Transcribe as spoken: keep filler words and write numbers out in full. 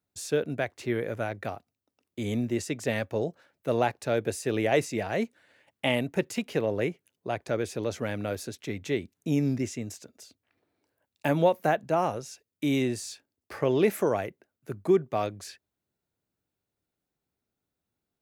certain bacteria of our gut. In this example, the Lactobacilliaceae, and particularly Lactobacillus rhamnosus G G in this instance. And what that does is proliferate the good bugs